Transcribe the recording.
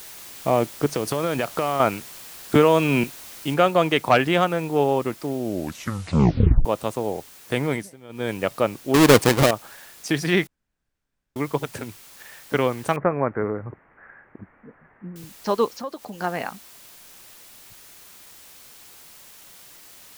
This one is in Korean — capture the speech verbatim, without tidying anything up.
아, 그쵸. 저는 약간 그런 인간관계 관리하는 거를 또 힘들 것 같아서 백 명 있으면은 약간 오히려 제가 질식 죽을 것 같은 그런 상상만 들어요. 음, 저도 저도 공감해요.